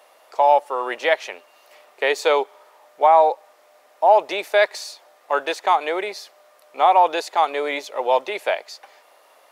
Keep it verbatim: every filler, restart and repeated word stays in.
call for a rejection. Okay, so while all defects are discontinuities, not all discontinuities are well defects.